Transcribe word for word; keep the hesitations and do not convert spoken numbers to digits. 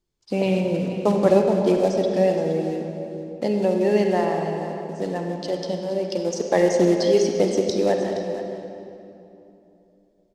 Sí, concuerdo contigo acerca de lo del el novio de la, pues, de la muchacha, ¿no? De que no se parece. De hecho, yo sí pensé que iban a